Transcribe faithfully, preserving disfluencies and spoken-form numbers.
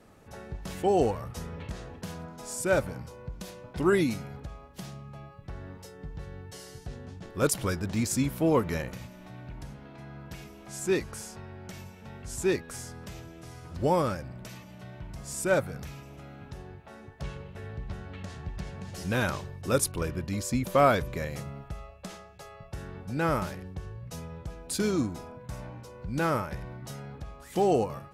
four, seven, three. Let's play the D C four game. six, six, one, seven. Now, let's play the D C five game. nine, two, nine, four,